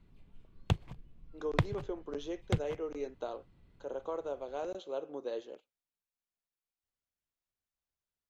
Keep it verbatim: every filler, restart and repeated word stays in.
Gaudí va fer un projecte d'aire oriental, que recorda a vegades l'art mudèjar.